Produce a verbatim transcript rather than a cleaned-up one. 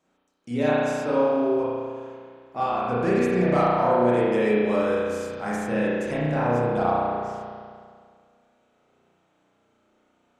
Yeah, so uh, the biggest thing about our wedding day was I said ten thousand dollars.